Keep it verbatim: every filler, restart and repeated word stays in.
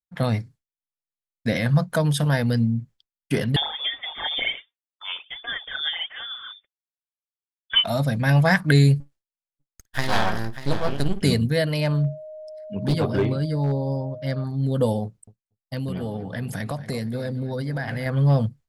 Rồi, để mất công sau này mình chuyển đi. Ở phải mang vác đi, hay là lúc đó tính tiền với anh em. Ví Cũng dụ hợp em lý. mới vô em mua đồ, em mua đồ em phải góp tiền vô em mua với bạn em đúng không?